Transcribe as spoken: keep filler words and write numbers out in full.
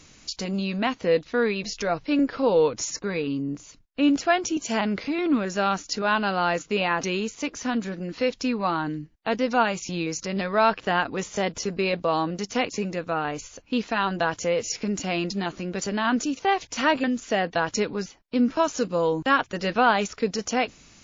a new method for eavesdropping court screens. In twenty ten, Kuhn was asked to analyze the A D six fifty-one, a device used in Iraq that was said to be a bomb-detecting device. He found that it contained nothing but an anti-theft tag and said that it was impossible that the device could detect